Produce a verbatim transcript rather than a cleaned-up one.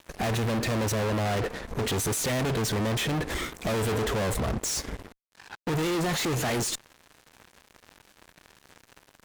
adjuvant temozolomide, which is the standard, as we mentioned, over the twelve months. Well, there is actually a phase